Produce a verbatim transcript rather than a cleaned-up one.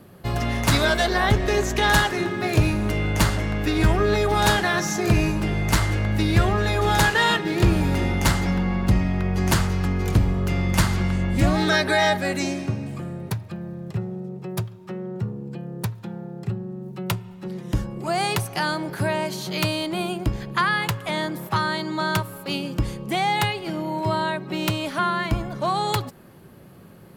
You are the light that's guiding me, the only one I see, the only one I need. You're my gravity. Waves come crashing in, I can't find my feet. There you are behind. Hold